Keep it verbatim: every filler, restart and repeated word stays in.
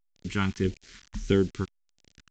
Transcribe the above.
subjunctive, third person.